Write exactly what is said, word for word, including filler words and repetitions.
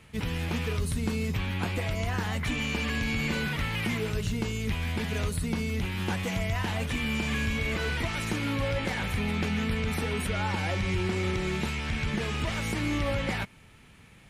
me trouxe até aqui, que hoje me trouxe até aqui. Eu posso olhar fundo nos seus olhos, eu posso olhar